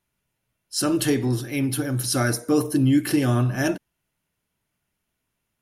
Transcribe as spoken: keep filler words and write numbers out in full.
Some tables aim to emphasize both the nucleon and